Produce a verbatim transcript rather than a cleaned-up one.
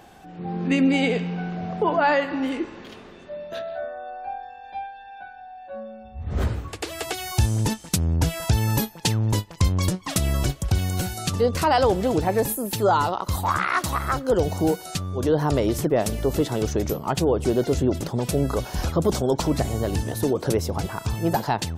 咪咪，我爱你。因为他来了我们这个舞台这四次啊，夸夸各种哭。我觉得他每一次表演都非常有水准，而且我觉得都是有不同的风格和不同的哭展现在里面，所以我特别喜欢他。你咋看？